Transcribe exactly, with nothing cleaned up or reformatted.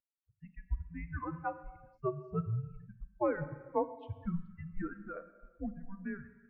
Thank you for the major unhappiness of the sudden need and required that the crops should go to India and back before they were married.